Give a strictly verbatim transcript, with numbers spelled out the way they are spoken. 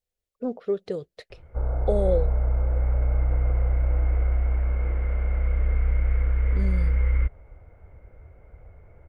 그럼 그럴 때 어떡해? 어. 음.